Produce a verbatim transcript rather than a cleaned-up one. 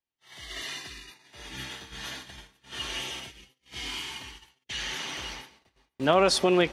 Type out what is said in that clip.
Notice when we